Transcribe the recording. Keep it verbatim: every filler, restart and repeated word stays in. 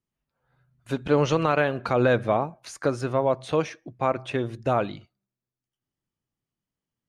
"Wyprężona ręka lewa wskazywała coś uparcie w dali."